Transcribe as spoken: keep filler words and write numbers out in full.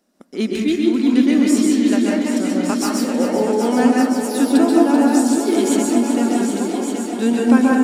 Et puis, vous libérez aussi la tête, parce qu'on a ce temps-là aussi, et c'est hyper difficile de ne pas